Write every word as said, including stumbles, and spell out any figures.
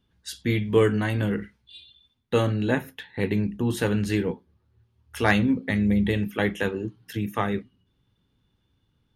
Speedbird Niner, turn left heading two seven zero, climb and maintain flight level three five.